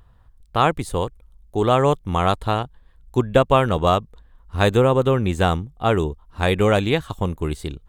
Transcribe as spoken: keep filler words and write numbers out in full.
তাৰ পিছত কোলাৰত মাৰাঠা, কুদ্দাপাৰ নৱাব, হায়দৰাবাদৰ নিজাম আৰু হায়দৰ আলীয়ে শাসন কৰিছিল।